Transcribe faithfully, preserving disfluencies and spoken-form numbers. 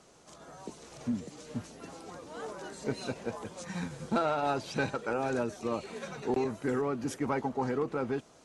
Ah, chata, olha só. O Perrault disse que vai concorrer outra vez.